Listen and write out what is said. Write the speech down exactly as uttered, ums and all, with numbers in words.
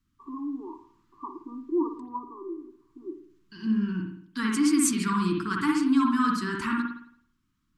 科目产生过多的名次。嗯，对，这是其中一个。但是你有没有觉得他们